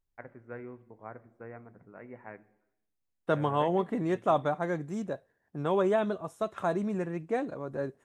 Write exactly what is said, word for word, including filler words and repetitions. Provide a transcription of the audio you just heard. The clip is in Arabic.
عارف ازاي يصبغ، عارف ازاي يعمل اي حاجه. طب ما هو ولكن ممكن يطلع بحاجة جديدة، ان هو يعمل قصات حريمي للرجالة. ما ده